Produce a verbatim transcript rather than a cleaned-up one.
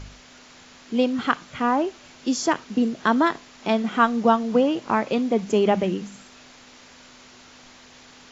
Lim Hak Tai, Ishak bin Ahmad, and Han Guangwei are in the database.